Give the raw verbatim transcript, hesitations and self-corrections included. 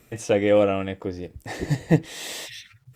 Mi sa che ora non è così.